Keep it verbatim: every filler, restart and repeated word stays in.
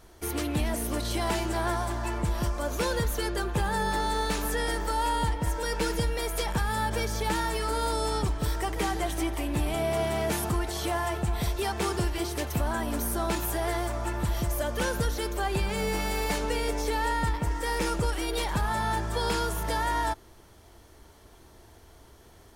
Мы не случайно под лунным светом танцевать. Мы будем вместе, обещаю. Когда дожди, ты не скучай. Я буду вечно твоим солнцем. Сотру с души твоей печаль. Дорогу и не отпускай.